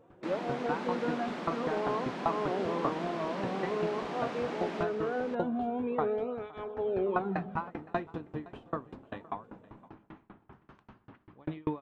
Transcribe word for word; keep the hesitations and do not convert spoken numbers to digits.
When you